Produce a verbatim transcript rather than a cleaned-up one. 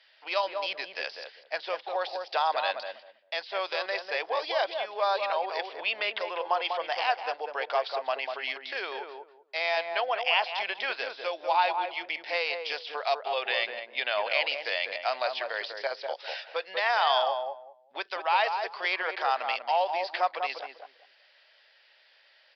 We all, we all needed, needed this. this. And so, and of, so course, of course, it's dominant. dominant. And so, and so then, then they say, well, yeah, if you, uh, you know, if we make a little money from the ads, then we'll break off some money for you, too. And no one asked you to do this, so why would you be paid just for uploading, you know, anything, unless you're very successful? But now, with the rise of the creator economy, all these companies